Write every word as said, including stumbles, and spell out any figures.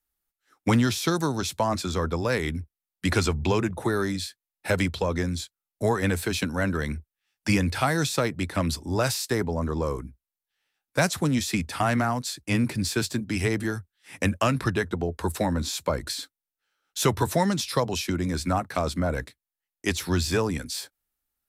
When your server responses are delayed because of bloated queries, heavy plugins, or inefficient rendering, the entire site becomes less stable under load. That's when you see timeouts, inconsistent behavior, and unpredictable performance spikes. So performance troubleshooting is not cosmetic, it's resilience.